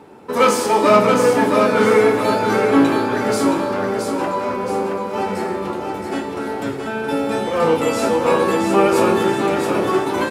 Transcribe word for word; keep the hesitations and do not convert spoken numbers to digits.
Saudade, saudade, que saudade, que saudade, para outra saudade, mais